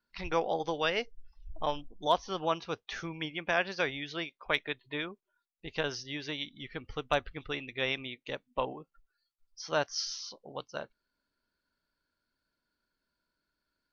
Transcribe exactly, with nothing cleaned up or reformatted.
can go all the way. Um, lots of the ones with two medium badges are usually quite good to do, because usually you can by completing the game you get both. So that's what's that?